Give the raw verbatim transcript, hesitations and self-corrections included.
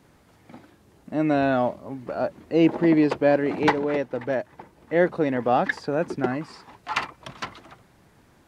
And then uh, a previous battery ate away at the ba air cleaner box, so that's nice.